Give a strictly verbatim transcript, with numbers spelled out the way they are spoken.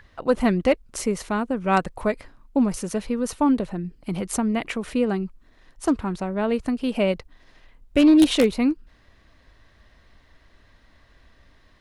With him, Dick, says father, rather quick, almost as if he was fond of him, and had some natural feeling. Sometimes I really think he had. Been any shooting?